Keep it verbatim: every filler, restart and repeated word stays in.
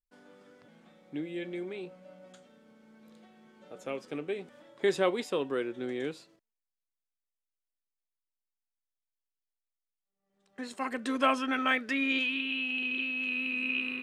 New Year, new me. That's how it's gonna be. Here's how we celebrated New Year's. It's fucking two thousand nineteen!